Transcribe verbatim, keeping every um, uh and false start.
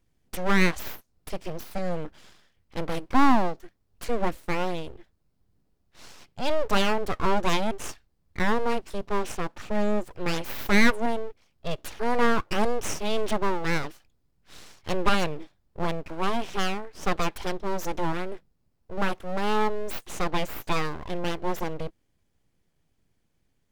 dross to consume, and by gold to refine. In down to old age, all my people shall prove my sovereign, eternal, unchangeable love. And then, when gray hair shall thy temples adorn, like lambs shall they still in my bosom be